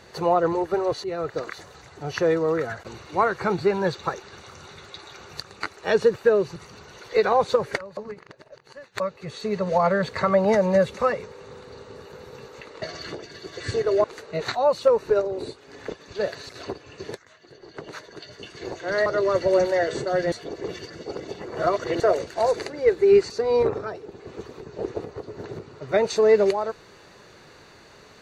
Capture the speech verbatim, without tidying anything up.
Some water moving, we'll see how it goes. I'll show you where we are. Water comes in this pipe. As it fills, it also fills. Look, you see the water is coming in this pipe. You see the water. It also fills this. All right, water level in there starting. Okay, so all three of these same height. Eventually, the water.